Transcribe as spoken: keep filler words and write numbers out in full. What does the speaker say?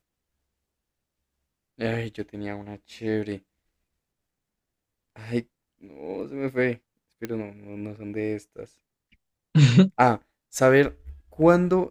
Ay, yo tenía una chévere. Ay, no, se me fue. Pero no, no, no son de estas. Ah, saber cuándo